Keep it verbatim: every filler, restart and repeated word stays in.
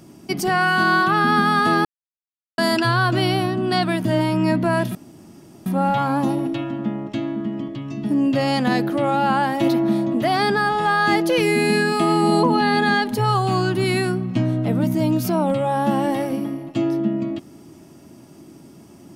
time when I'm in everything but fine. And then I cried, then I lied to you when I've told you everything's alright.